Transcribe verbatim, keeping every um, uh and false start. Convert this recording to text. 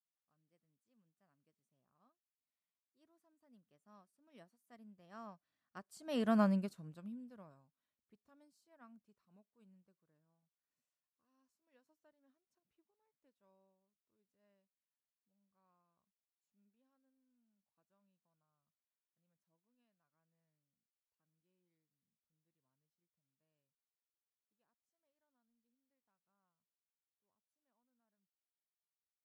언제든지 문자 남겨주세요. 일오삼사님께서 스물여섯 살인데요. 아침에 일어나는 게 점점 힘들어요. 비타민 C랑 D 다 먹고 있는데 그래요. 아, 스물여섯 살이면 한창 피곤할 때죠. 또 이제 뭔가 준비하는 과정이거나 아니면 적응해 나가는 단계일 분들이 많으실 텐데 이게 아침에 일어나는 게 힘들다가 또 아침에 어느 날은